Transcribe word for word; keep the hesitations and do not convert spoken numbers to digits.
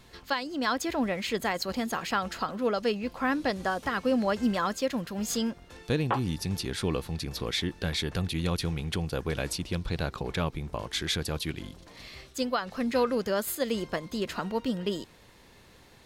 反疫苗接种人士在昨天早上闯入了位于 Cranbourne 的大规模疫苗接种中心。北领地已经结束了封禁措施，但是当局要求民众在未来七天佩戴口罩并保持社交距离。尽管昆州录得四例本地传播病例。